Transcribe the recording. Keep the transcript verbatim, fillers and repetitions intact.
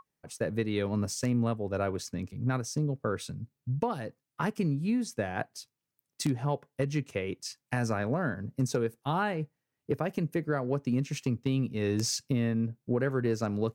watch that video on the same level that I was thinking. Not a single person. But I can use that to help educate as I learn. And so if I if I can figure out what the interesting thing is in whatever it is I'm looking